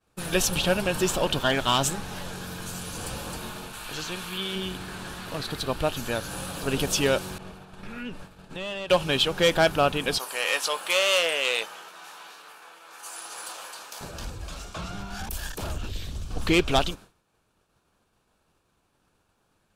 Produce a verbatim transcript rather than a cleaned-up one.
lässt mich dann in das nächste Auto reinrasen. Das ist irgendwie... Oh, das könnte sogar Platin werden. Soll ich jetzt hier... Nee, nee, doch nicht. Okay, kein Platin. Ist okay, ist okay. Okay, Platin...